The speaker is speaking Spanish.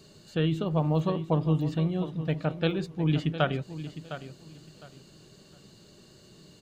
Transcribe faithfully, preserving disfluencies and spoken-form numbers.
Se hizo famoso por sus diseños de carteles publicitarios.